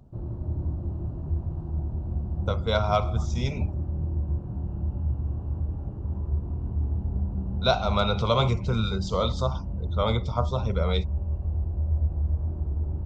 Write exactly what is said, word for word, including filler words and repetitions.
طب فيها حرف السين؟ لا، ما انا طالما جبت السؤال صح، طالما جبت حرف صح يبقى ماشي.